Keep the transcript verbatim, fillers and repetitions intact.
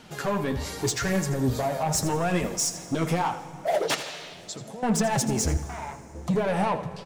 COVID is transmitted by us millennials. No cap. So Quorum's asked me, he's like, you gotta help.